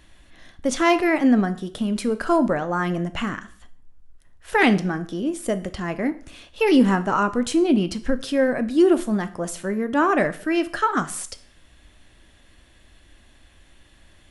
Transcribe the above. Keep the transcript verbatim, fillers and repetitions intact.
The tiger and the monkey came to a cobra lying in the path. "Friend monkey," said the tiger, "here you have the opportunity to procure a beautiful necklace for your daughter, free of cost."